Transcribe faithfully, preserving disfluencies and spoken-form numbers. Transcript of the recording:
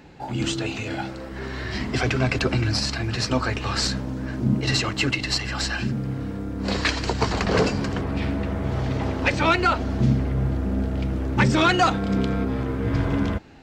You stay here. If I do not get to England this time, it is no great loss. It is your duty to save yourself. I surrender! I surrender!